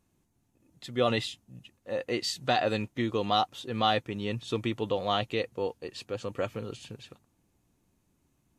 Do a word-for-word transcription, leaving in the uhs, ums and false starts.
to be honest, it's better than Google Maps, in my opinion. Some people don't like it, but it's personal preference.